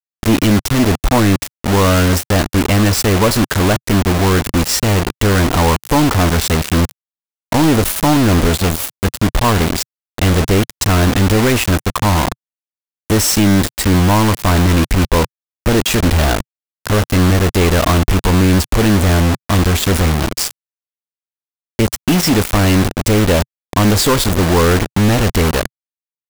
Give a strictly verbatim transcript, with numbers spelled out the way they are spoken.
The intended point was that the N S A wasn't collecting the words we said during our phone conversation, only the phone numbers of the two parties, and the date, time, and duration of the call. This seemed to mollify many people, but it shouldn't have. Collecting metadata on people means putting them under surveillance. It's easy to find data on the source of the word metadata.